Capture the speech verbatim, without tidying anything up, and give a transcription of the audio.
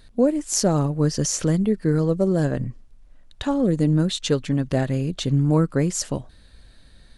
What it saw was a slender girl of eleven, taller than most children of that age and more graceful.